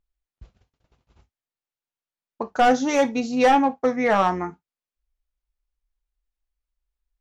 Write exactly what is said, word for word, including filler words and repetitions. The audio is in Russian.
покажи обезьяну павиана